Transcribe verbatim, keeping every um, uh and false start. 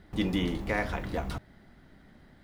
ยินดีแก้ไขทุกอย่างครับ